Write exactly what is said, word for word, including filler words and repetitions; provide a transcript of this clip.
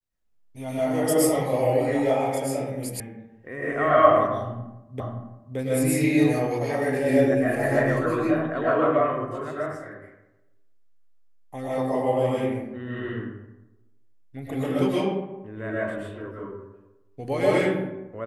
يعني على يعني اساس مثلا كهربائية، على اساس مثلا إيه، اه. ب- بنزين او الحاجات اللي هي لا اللي لا، فيها انت بص، انت بترول. الاول بقى ما تبص نفسك. حاجة كهربائية. امم. ممكن ممكن لابتوب. لابتوب. لا، مش لابتوب. موبايل.